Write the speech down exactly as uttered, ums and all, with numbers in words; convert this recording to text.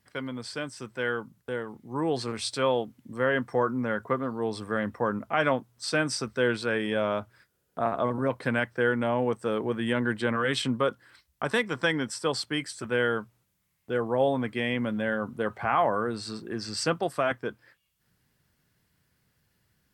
them in the sense that their their rules are still very important. Their equipment rules are very important. I don't sense that there's a uh, a real connect there, no, with the with the younger generation. But I think the thing that still speaks to their their role in the game and their their power is is a simple fact that